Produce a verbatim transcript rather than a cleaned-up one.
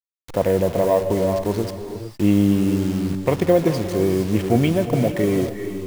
carrera, trabajo y demás cosas. Y prácticamente se, se difumina como que